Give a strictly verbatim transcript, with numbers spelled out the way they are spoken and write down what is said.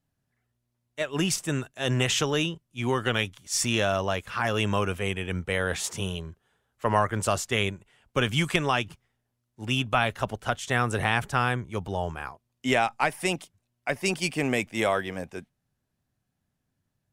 at least in initially, you were going to see a like highly motivated, embarrassed team from Arkansas State. But if you can like lead by a couple touchdowns at halftime, you'll blow them out. Yeah, I think I think you can make the argument that